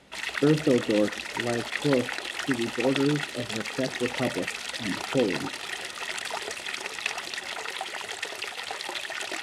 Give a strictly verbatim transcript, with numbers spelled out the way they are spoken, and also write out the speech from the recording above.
Ursodorf lies close to the borders of the Czech Republic and Poland.